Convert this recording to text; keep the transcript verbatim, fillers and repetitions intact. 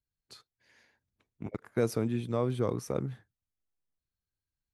Uma criação de novos jogos, sabe?